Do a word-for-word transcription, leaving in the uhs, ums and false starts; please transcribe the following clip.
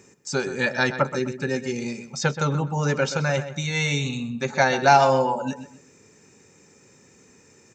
So, eh, hay parte de la historia que un cierto grupo de personas escribe y deja de lado